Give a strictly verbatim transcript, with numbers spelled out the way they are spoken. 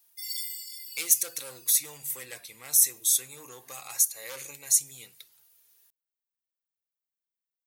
Esta traducción fue la que más se usó en Europa hasta el Renacimiento.